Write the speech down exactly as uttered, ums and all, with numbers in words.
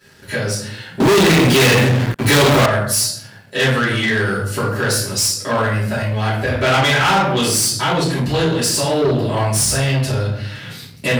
Because we didn't get go-karts every year for Christmas or anything like that. But I mean, I was I was completely sold on Santa. And